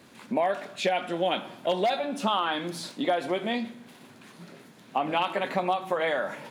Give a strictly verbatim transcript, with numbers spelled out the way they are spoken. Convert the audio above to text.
Mark chapter one. Eleven times, you guys with me? I'm not going to come up for air.